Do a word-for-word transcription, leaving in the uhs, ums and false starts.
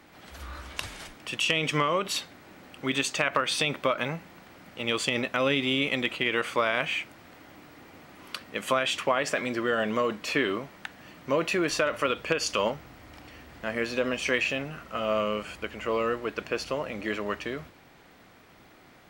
To change modes, we just tap our sync button and you'll see an L E D indicator flash. It flashed twice, that means we are in mode two. Mode two is set up for the pistol. Now here's a demonstration of the controller with the pistol in Gears of War two.